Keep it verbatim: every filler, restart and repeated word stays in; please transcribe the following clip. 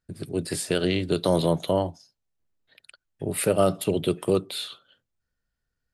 ou des séries de temps en temps, ou faire un tour de côte.